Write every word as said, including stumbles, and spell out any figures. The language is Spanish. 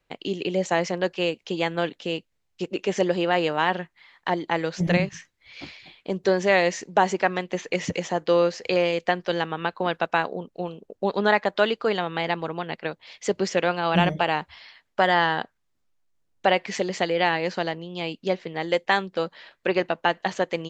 y, y le estaba diciendo que, que ya no, que, que, que se los iba a llevar al- a, los Ujú. tres. Entonces, básicamente es, es- esas dos, eh, tanto la mamá como el papá, un, un- un- uno era católico y la mamá era mormona, creo, se pusieron a orar Ujú. para, para, para que se le saliera eso a la niña y, y al final de tanto, porque el papá hasta tenía